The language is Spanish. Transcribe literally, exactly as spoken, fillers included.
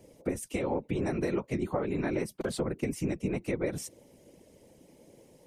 pues, ¿qué opinan de lo que dijo Avelina Lesper sobre que el cine tiene que verse